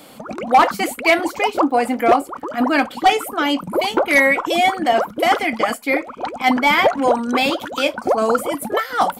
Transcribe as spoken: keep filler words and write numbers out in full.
Watch this demonstration, boys and girls. I'm going to place my finger in the feather duster, and that will make it close its mouth.